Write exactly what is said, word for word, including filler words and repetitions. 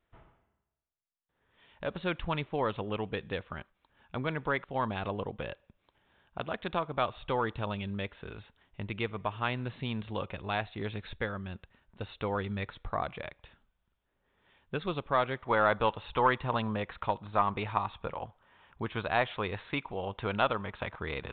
Episode twenty-four is a little bit different. I'm going to break format a little bit. I'd like to talk about storytelling in mixes, and to give a behind-the-scenes look at last year's experiment, the Story Mix Project. This was a project where I built a storytelling mix called Zombie Hospital, which was actually a sequel to another mix I created.